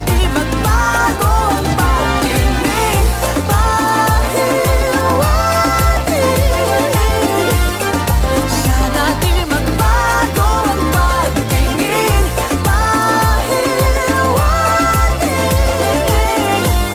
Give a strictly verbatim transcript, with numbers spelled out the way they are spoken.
Di ba't bagong pag-ibig pahiwatig? Sana di magbagong pag-ibig pahiwatig.